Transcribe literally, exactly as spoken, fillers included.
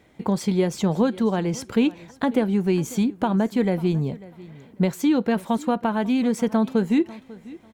Conciliation, retour à l'esprit, interviewé ici par Mathieu Lavigne. Merci au Père François Paradis de cette entrevue.